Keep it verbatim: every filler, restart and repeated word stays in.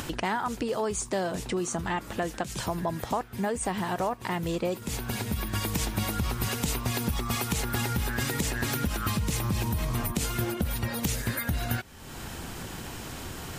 ការអំពី Oyster ជួយសម្អាតផ្លូវទឹកធំបំផុតនៅសហរដ្ឋអាមេរិក